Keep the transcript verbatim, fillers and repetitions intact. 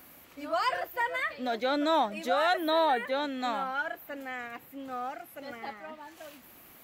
¿Y vos, Rosana? No, yo no, yo no, yo no. No, Rosana, no, Rosana.